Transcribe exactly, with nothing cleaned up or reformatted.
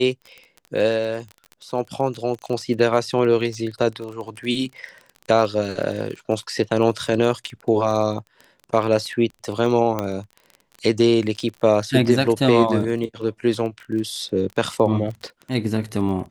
euh, sans prendre en considération le résultat d'aujourd'hui, car euh, je pense que c'est un entraîneur qui pourra par la suite vraiment euh, aider l'équipe à se Exactement, développer et ouais. devenir de plus en plus euh, performante. Exactement.